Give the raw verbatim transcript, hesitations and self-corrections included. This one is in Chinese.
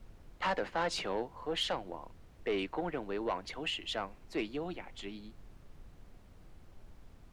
他的发球和上网被公认为网球史上最优雅之一。